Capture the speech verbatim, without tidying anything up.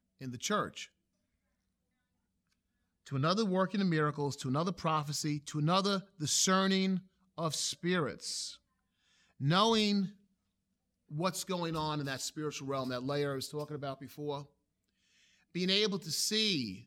in the church. To another working of miracles, to another prophecy, to another discerning of spirits. Knowing what's going on in that spiritual realm, that layer I was talking about before. Being able to see